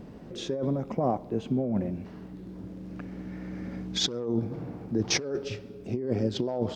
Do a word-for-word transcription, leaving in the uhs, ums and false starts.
Seven o'clock this morning. So the church here has lost